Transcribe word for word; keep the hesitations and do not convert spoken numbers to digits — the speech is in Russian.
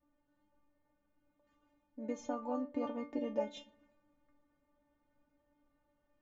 бесогон первая передача